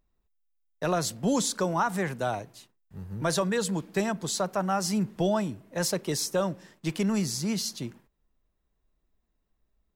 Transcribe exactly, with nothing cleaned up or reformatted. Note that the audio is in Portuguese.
elas buscam a verdade. Uhum. Mas, ao mesmo tempo, Satanás impõe essa questão de que não existe